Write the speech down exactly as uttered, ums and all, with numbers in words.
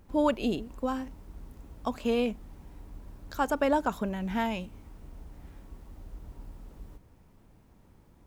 พูดอีกว่าโอเคเขาจะไปเลิกกับคนนั้นให้